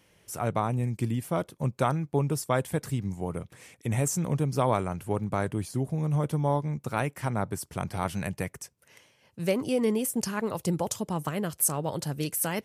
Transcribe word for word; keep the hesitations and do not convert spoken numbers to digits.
Albanien geliefert und dann bundesweit vertrieben wurde. In Hessen und im Sauerland wurden bei Durchsuchungen heute Morgen drei Cannabisplantagen entdeckt. Wenn ihr in den nächsten Tagen auf dem Bottroper Weihnachtszauber unterwegs seid,